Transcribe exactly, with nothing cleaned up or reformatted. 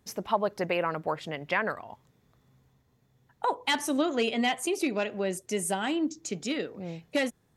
the public debate on abortion in general. Oh, absolutely. And that seems to be what it was designed to do. Mm. Because